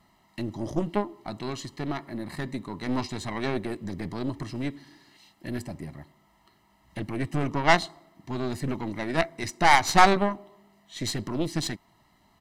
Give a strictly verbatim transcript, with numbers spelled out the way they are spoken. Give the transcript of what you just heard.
en conjunto a todo el sistema energético que hemos desarrollado y que, del que podemos presumir en esta tierra. El proyecto del Elcogas, puedo decirlo con claridad, está a salvo si se produce ese